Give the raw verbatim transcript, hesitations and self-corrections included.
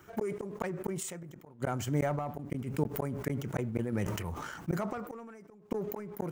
po itong five point seven four grams, may haba pong twenty-two point two five millimetro. May kapal po naman itong two point four